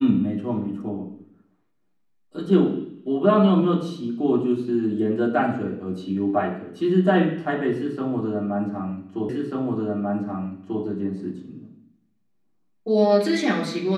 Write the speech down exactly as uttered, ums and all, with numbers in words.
嗯，没错没错。而且我我不知道你有没有骑过，就是沿着淡水河骑 U bike。其实，在台北市生活的人蛮常做，是生活的人蛮常做这件事情的。我之前有骑过